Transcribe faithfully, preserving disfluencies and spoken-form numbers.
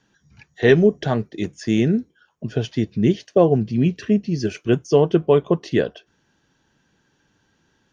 Helmut tankt E zehn und versteht nicht, warum Dimitri diese Spritsorte boykottiert.